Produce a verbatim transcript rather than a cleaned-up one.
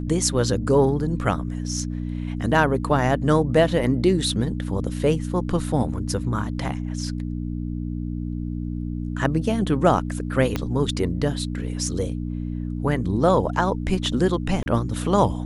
This was a golden promise, and I required no better inducement for the faithful performance of my task. I began to rock the cradle most industriously, when lo, out pitched little Pet on the floor.